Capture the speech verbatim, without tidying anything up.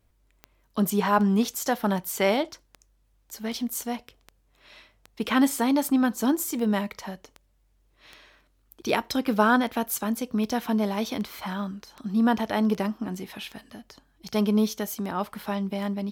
Und Sie haben nichts davon erzählt? Zu welchem Zweck? Wie kann es sein, dass niemand sonst sie bemerkt hat? Die Abdrücke waren etwa zwanzig Meter von der Leiche entfernt und niemand hat einen Gedanken an sie verschwendet. Ich denke nicht, dass sie mir aufgefallen wären, wenn ich